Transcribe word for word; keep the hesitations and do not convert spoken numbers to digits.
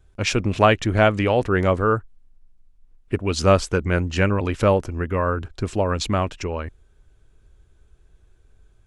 I shouldn't like to have the altering of her." It was thus that men generally felt in regard to Florence Mountjoy.